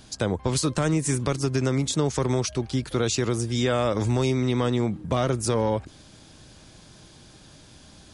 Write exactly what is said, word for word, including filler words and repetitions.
temu. Po prostu taniec jest bardzo dynamiczną formą sztuki, która się rozwija w moim mniemaniu bardzo